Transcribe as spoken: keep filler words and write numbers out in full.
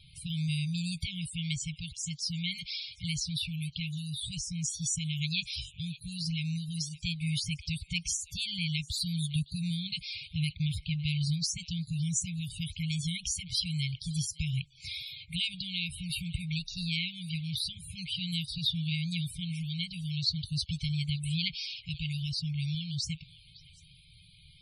Forme militaire et forme sapeur cette semaine, laissant sur le carreau soixante-six salariés. En cause, la morosité du secteur textile et l'absence de commandes. Avec Marc Balzon, c'est encore un savoir-faire calésien exceptionnel qui disparaît. Grève dans la fonction publique hier. Environ cent fonctionnaires se sont réunis en fin de journée devant le centre hospitalier d'Abbeville. Appel au rassemblement lancé par